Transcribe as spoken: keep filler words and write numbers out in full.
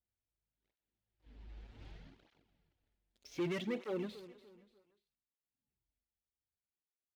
Северный полюс.